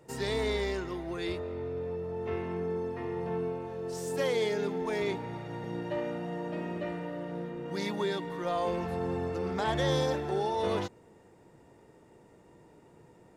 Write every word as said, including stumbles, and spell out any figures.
Sail away, sail away. We will cross the mighty